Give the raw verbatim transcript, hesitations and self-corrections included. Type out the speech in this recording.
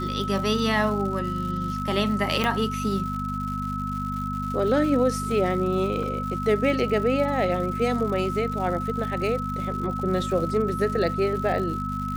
الإيجابية والكلام ده، ايه رأيك فيه؟ والله بصي، يعني التربية الإيجابية يعني فيها مميزات وعرفتنا حاجات إحنا ما كناش واخدين، بالذات الأجيال بقى